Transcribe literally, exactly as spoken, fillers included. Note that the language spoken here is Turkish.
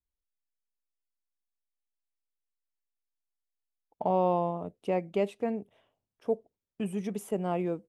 Aa, ya gerçekten çok üzücü bir senaryo.